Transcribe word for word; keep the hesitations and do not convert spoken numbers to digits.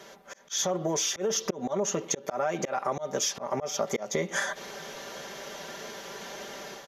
সর্বশ্রেষ্ঠ মানুষ হচ্ছে তারাই যারা আমাদের আমার সাথে আছে।